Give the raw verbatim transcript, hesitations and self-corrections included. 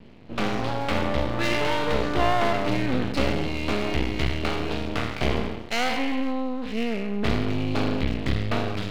Every move you make